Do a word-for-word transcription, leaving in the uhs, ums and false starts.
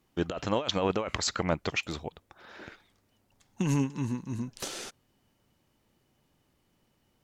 віддати належне, але давай про Сакраменто трошки згодом. Угу, угу, угу.